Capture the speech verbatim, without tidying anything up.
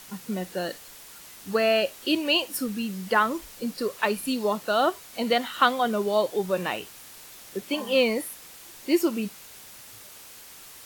method, where inmates will be dunked into icy water and then hung on a wall overnight. The thing is, this will be